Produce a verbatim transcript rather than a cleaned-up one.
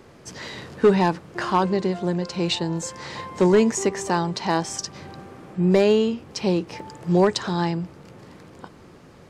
who have cognitive limitations. The Ling six sound test may take more time